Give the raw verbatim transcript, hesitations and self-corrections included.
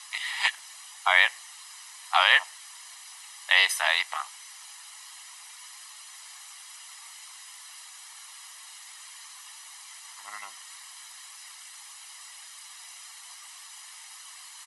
A ver, a ver. Esa, ahí, pa. Mm.